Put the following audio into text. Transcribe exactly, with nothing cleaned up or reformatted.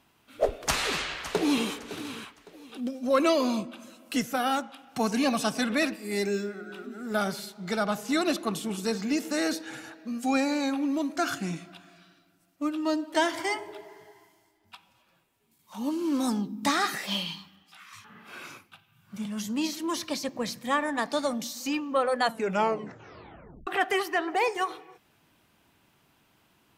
Bueno, quizá podríamos hacer ver que el, las grabaciones con sus deslices fue un montaje. ¿Un montaje? Un montaje. De los mismos que secuestraron a todo un símbolo nacional. Sócrates del Bello.